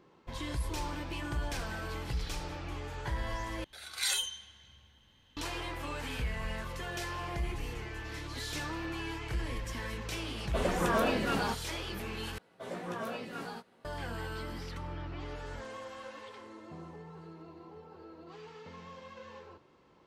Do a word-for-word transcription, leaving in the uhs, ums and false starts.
Just wanna be loved. I'm waiting for the afterlife. Just show me a good time, baby. Save me. Just wanna be loved.